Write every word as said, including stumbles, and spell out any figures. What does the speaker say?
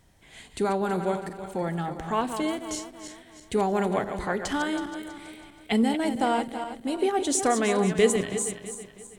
Do I want to work for a nonprofit? Do I want to work part-time? And then I thought, maybe I'll just start my own business.